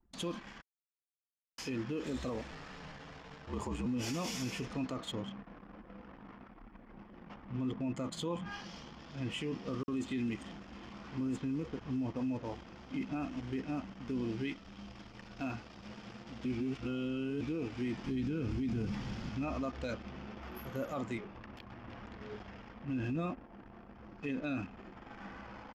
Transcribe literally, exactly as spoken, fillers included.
كونتاكتور ال deux ال trois ويخرجوا من هنا نمشيو للكونتاكتور، من الكونتاكتور نمشيو للرولي تيرميك، الرولي تيرميك الموتور موتور اي واحد بي واحد دبليو في واحد دو دو في في دو في دو. هنا لاطير هذا ارضي، من هنا ال واحد